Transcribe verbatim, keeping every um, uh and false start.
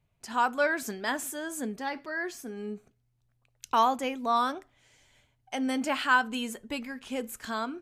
toddlers and messes and diapers and all day long. And then to have these bigger kids come